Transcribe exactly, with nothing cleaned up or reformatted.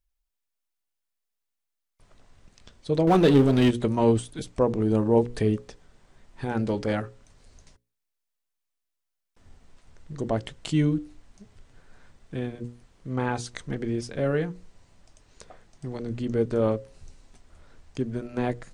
So the one that you're going to use the most is probably the rotate handle there. Go back to Q and mask maybe this area. You want to give it a give the neck